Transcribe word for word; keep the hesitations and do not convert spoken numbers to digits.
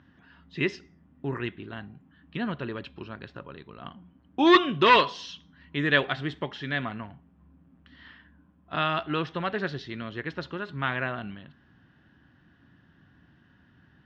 O sigui, és horripilant. Quina nota li vaig posar a aquesta pel·lícula? Un dos! I direu, has vist poc cinema? No. Uh, los tomates asesinos i aquestes coses m'agraden més.